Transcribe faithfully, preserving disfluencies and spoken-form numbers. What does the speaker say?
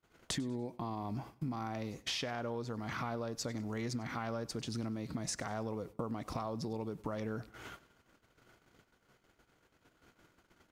to um, my shadows or my highlights, so I can raise my highlights, which is going to make my sky a little bit, or my clouds a little bit brighter.